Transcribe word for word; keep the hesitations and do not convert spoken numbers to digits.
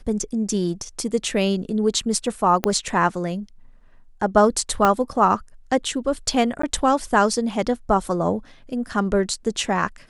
happened indeed to the train in which Mister Fogg was traveling. About twelve o'clock, a troop of ten or twelve thousand head of buffalo encumbered the track.